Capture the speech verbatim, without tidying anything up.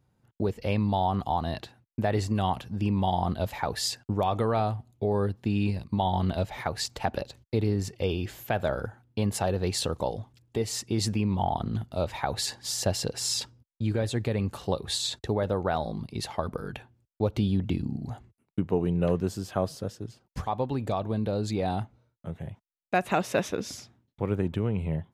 with a mon on it. That is not the mon of House Rhaegarra or the mon of House Teppet. It is a feather inside of a circle. This is the mon of House Cessus. You guys are getting close to where the realm is harbored. What do you do? But we know this is House Cessus? Probably Godwyn does, yeah. Okay. That's House Cessus. What are they doing here?